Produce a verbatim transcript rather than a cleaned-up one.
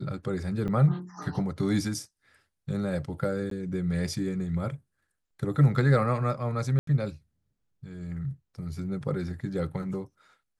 al Paris Saint-Germain, que como tú dices, en la época de, de Messi y de Neymar, creo que nunca llegaron a una, a una semifinal. Eh, entonces me parece que ya cuando